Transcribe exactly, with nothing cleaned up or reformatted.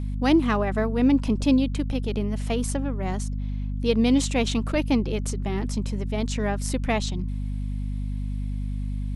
When, however, women continued to picket in the face of arrest, the administration quickened its advance into the venture of suppression.